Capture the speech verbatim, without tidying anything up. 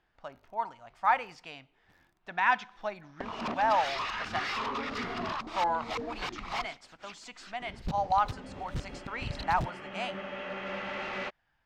played poorly. Like Friday's game, the Magic played really well, essentially, for forty-two minutes. But those six minutes, Paul Watson scored six threes, and that was the game.